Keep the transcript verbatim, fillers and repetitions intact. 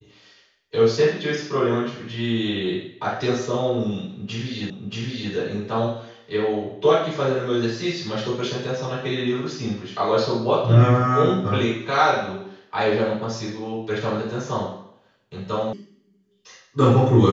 Eu sempre tive esse problema de, de atenção dividida, dividida. Então, eu tô aqui fazendo meu exercício, mas estou prestando atenção naquele livro simples. Agora, se eu boto um livro Ah, tá. complicado, aí eu já não consigo prestar muita atenção. Então, Não, conclua.